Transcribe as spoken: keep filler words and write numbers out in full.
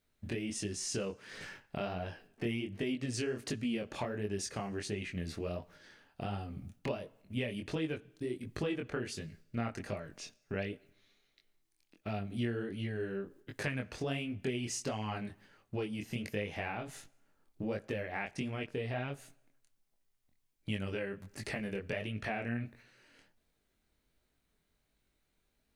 basis. So uh, they they deserve to be a part of this conversation as well. Um, but yeah, you play the you play the person, not the cards, right? Um, you're you're kind of playing based on what you think they have, what they're acting like they have. You know, their kind of their betting pattern.